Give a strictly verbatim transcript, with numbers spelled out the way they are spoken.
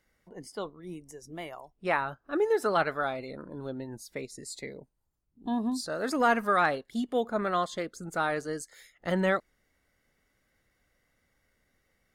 It still reads as male. Yeah. I mean, there's a lot of variety in, in women's faces, too. Mm-hmm. So there's a lot of variety. People come in all shapes and sizes, and they're